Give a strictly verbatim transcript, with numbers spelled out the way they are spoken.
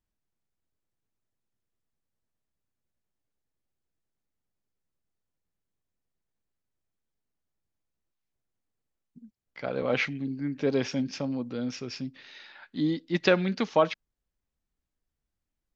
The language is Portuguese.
Cara, eu acho muito interessante essa mudança, assim. E, e tu é muito forte